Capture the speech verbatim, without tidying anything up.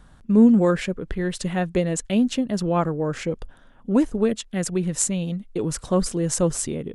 Moon worship appears to have been as ancient as water worship, with which, as we have seen, it was closely associated.